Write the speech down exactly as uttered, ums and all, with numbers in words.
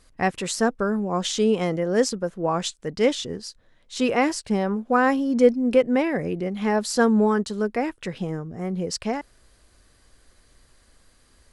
After supper, while she and Elizabeth washed the dishes, she asked him why he didn't get married and have someone to look after him and his cat.